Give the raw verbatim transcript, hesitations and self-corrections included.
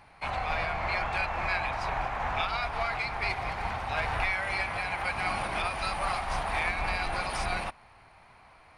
By a mutant menace. Hard-working people like Gary and Jennifer Jones of the Bronx and their little son.